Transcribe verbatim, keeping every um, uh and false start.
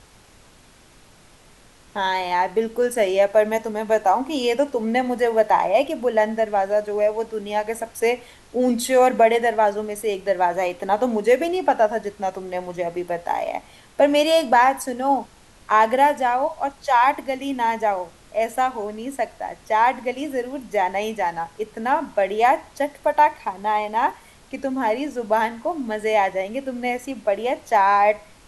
हाँ यार बिल्कुल सही है, पर मैं तुम्हें बताऊं कि ये तो तुमने मुझे बताया है कि बुलंद दरवाजा जो है वो दुनिया के सबसे ऊंचे और बड़े दरवाजों में से एक दरवाजा है। इतना तो मुझे भी नहीं पता था जितना तुमने मुझे अभी बताया है। पर मेरी एक बात सुनो, आगरा जाओ और चाट गली ना जाओ, ऐसा हो नहीं सकता। चाट गली जरूर जाना ही जाना, इतना बढ़िया चटपटा खाना है ना कि तुम्हारी जुबान को मजे आ जाएंगे। तुमने ऐसी बढ़िया चाट